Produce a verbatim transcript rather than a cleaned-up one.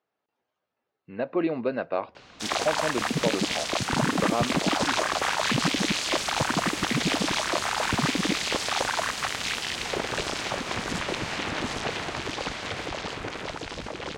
Napoléon Bonaparte ou trente ans de l'histoire de France, drame suivant.